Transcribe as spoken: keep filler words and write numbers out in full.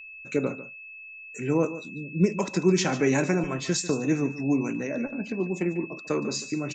كده اللي هو مين اكتر جول شعبيه؟ هل فعلا مانشستر ولا ليفربول ولا ايه؟ لا، مش ليفربول، في ليفربول اكتر، بس في